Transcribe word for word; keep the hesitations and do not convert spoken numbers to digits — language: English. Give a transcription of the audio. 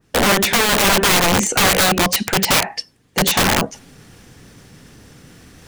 the maternal antibodies are able to protect the child.